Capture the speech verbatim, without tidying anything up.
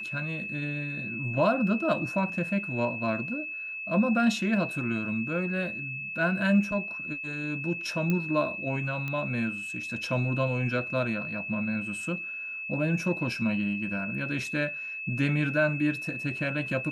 Hani, eee, vardı da ufak tefek va vardı ama ben şeyi hatırlıyorum, böyle, ben en çok, eee, bu çamurla oynanma mevzusu, işte, çamurdan oyuncaklar ya yapma mevzusu, o benim çok hoşuma gi giderdi ya da, işte, demirden bir te tekerlek yapıp